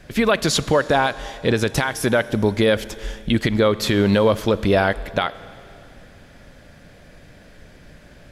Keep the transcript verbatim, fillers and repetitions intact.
If you'd like to support that, it is a tax-deductible gift. You can go to noah flipiak dot com